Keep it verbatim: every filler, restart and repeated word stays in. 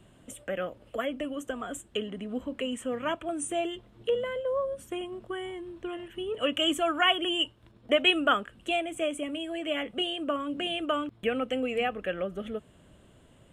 Pero, ¿cuál te gusta más? ¿El dibujo que hizo Rapunzel y la luz encuentro al fin? ¿O el que hizo Riley de Bing Bong? ¿Quién es ese amigo ideal? Bing Bong, Bing Bong. Yo no tengo idea porque los dos lo...